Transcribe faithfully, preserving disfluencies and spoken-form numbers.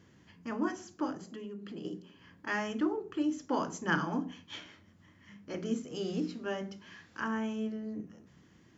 And what sports do you play? I don't play sports now at this age, but I